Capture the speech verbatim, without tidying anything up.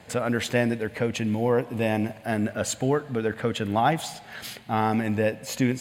to understand that they're coaching more than an, a sport, but they're coaching lives, um, and that students